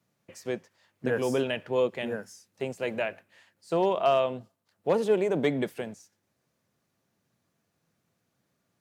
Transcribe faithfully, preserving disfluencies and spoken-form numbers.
with the yes. global network and yes. things like that. So, um, what's really the big difference?